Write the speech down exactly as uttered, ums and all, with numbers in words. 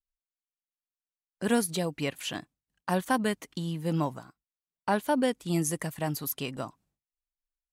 Rozdział pierwszy. Alfabet i wymowa. Alfabet języka francuskiego.